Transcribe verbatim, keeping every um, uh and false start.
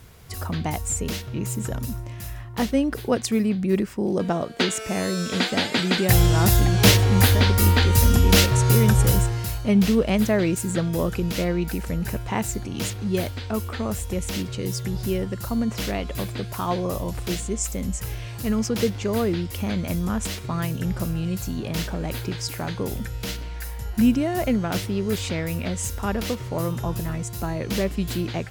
to combat safe racism. I think what's really beautiful about this pairing is that Lydia and Raffi have incredibly different lived experiences and do anti-racism work in very different capacities, yet across their speeches we hear the common thread of the power of resistance and also the joy we can and must find in community and collective struggle. Lydia and Raffi were sharing as part of a forum organised by refugee activists